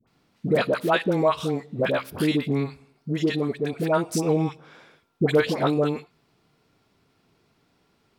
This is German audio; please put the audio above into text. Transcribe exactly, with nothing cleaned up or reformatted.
Wer darf Leitung machen? Wer darf predigen? Wie geht man mit den Finanzen um? Mit welchen anderen